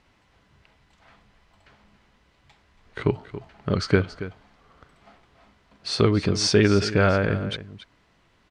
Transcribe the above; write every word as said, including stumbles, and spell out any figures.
Cool. Cool. That looks good. That looks good. So we can so we save can this save guy. This guy.